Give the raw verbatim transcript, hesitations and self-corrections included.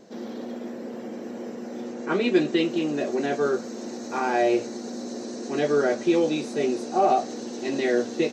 I'm even thinking that whenever I, whenever I peel these things up and they're thick